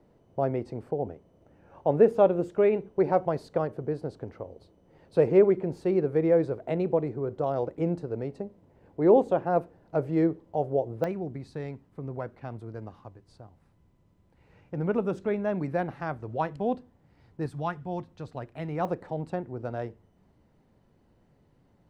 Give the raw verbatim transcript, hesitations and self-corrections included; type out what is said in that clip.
my meeting for me. On this side of the screen, we have my Skype for Business controls. So here we can see the videos of anybody who are dialed into the meeting. We also have a view of what they will be seeing from the webcams within the hub itself. In the middle of the screen then, we then have the whiteboard. This whiteboard, just like any other content within a